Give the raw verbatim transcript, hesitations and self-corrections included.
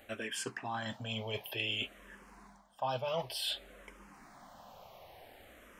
They've supplied me with the five ounce